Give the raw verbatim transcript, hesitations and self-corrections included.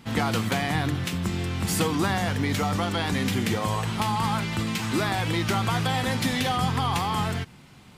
Got a van, so let me drive my van into your heart. Let me drive my van into your heart.